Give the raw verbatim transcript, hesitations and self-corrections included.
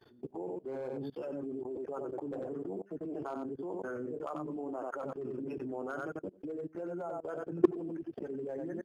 በሚስጥራዊ ሁኔታዎች በኩል አድርጎ ፍትህን አምጥቶ በጣም መሆን አካባቢ የሚሄድ መሆን አለበት። ስለዚህ ከዛ በትልቁ ምልክት ያያየን